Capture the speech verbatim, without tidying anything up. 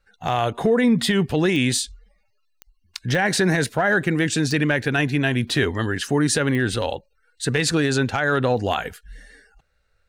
Uh, according to police, Jackson has prior convictions dating back to nineteen ninety-two. Remember, he's forty-seven years old. So basically his entire adult life.